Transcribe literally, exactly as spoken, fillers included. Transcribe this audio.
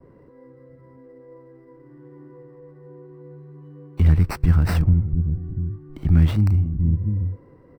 Et à l'expiration, imaginez